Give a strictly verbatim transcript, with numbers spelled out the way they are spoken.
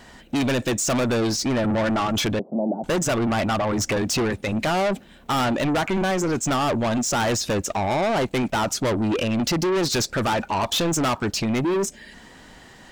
even if it's some of those, you know, more non-traditional methods that we might not always go to or think of, um, and recognize that it's not one size fits all. I think that's what we aim to do, is just provide options and opportunities